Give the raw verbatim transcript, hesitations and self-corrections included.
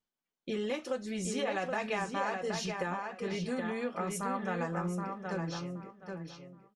Il l'introduisit à la Bhagavad Gita que les deux lurent ensemble dans la langue d'origine.